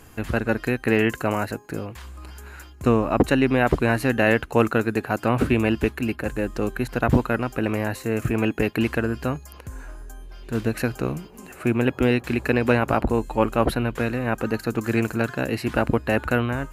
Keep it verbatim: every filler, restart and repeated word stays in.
Refer करके credit कमा सकते हो। तो अब चलिए मैं आपको यहाँ से डायरेक्ट कॉल करके दिखाता हूँ फीमेल पे क्लिक करके। तो किस तरह आपको करना, पहले मैं यहाँ से फीमेल पे क्लिक कर देता हूँ। तो देख सकते हो फीमेल पे क्लिक करने के बाद यहाँ पर आपको कॉल का ऑप्शन है, पहले यहाँ पर देख सकते हो ग्रीन कलर का, इसी पे आपको टैप करना है।